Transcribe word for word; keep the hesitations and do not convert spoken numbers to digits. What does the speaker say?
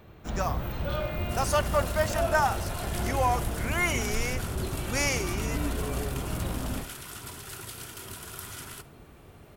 God. That's what confession does. You agree with